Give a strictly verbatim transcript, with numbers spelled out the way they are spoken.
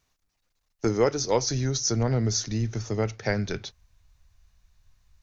The word is also used synonymously with the word "pandit".